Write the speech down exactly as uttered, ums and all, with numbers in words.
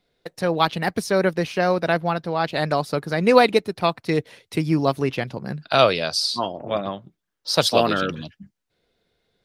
to watch an episode of the show that I've wanted to watch, and also because I knew I'd get to talk to to you lovely gentlemen. Oh yes. Oh wow. Such lovely gentlemen.